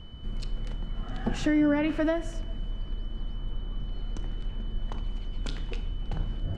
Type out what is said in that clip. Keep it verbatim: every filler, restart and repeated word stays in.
You sure you're ready for this?